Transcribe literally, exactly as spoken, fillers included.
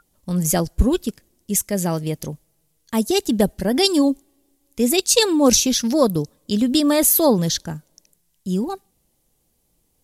Он взял прутик и сказал ветру: «А я тебя прогоню. Ты зачем морщишь воду и любимое солнышко?» И он